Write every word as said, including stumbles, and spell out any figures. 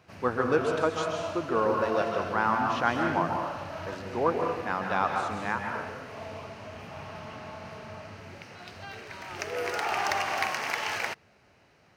Where her lips touched the girl, they left a round, shiny mark, as Dorothy found out soon after.